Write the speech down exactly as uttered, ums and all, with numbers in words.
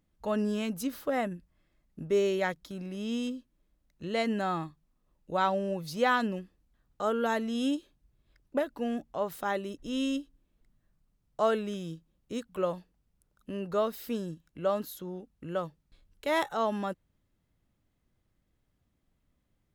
Konyie different be yakili lena wawuvianu oluali kpekun ofali oli iklo ngofin lonsu lo ke omo